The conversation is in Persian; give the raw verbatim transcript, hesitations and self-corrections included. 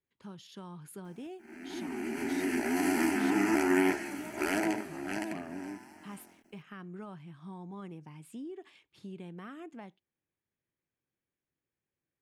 تا شاهزاده شاد پس به همراه هامان وزیر، پیرمرد و